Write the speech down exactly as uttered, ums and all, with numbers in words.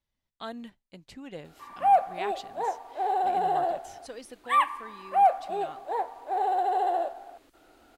unintuitive uh, reactions in the markets. So is the goal for you to not